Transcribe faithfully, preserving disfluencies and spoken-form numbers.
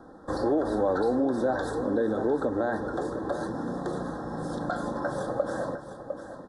Ủa, và gỗ mun ra, còn đây là gỗ cẩm lai.